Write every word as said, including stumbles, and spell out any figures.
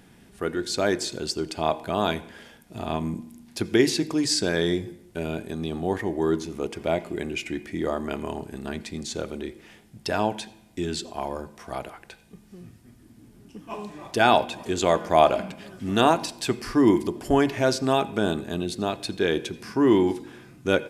Frederick Seitz as their top guy, um, to basically say, uh, in the immortal words of a tobacco industry P R memo in nineteen seventy, doubt is our product. Doubt is our product. Not to prove, the point has not been and is not today, to prove that